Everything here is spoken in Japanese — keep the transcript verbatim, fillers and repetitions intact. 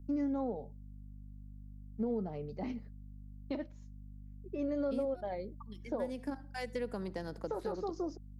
犬の脳内みたいなやつ。犬の脳内。そう。何考えてるかみたいなとか、そうそうそうそう。